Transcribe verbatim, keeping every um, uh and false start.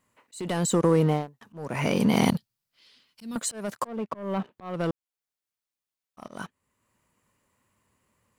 sydän suruineen, murheineen. He maksoivat kolikolla palvelulla.